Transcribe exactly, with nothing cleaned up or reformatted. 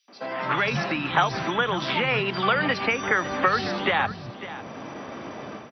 Gracie helps little Jade learn to take her first step.